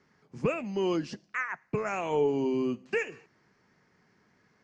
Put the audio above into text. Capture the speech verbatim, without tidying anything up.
Vamos aplaudir!